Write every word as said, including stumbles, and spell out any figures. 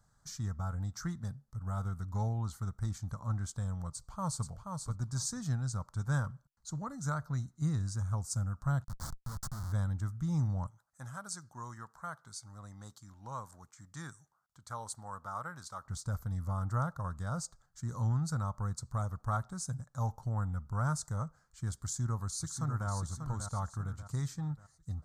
she about any treatment, but rather the goal is for the patient to understand what's possible, but the decision is up to them. So what exactly is a health-centered practice? What's the advantage of being one? And how does it grow your practice and really make you love what you do? To tell us more about it is Doctor Stephanie Vondrak, our guest. She owns and operates a private practice in Elkhorn, Nebraska. She has pursued over six hundred hours of postdoctorate education in